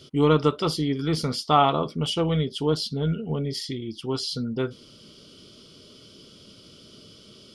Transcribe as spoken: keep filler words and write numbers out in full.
Yura-d aṭas n yidlisen s taɛrabt, maca win yettwassnen, win i s-yettwassen d adlis.